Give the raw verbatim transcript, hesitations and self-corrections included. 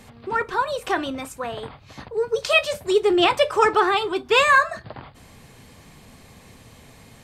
More ponies coming this way. We can't just leave the Manticore behind with them.